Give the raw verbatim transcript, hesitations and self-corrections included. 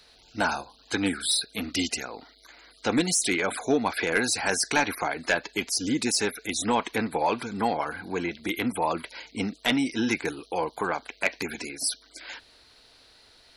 Now, the news in detail. The Ministry of Home Affairs has clarified that its leadership is not involved, nor will it be involved in any illegal or corrupt activities.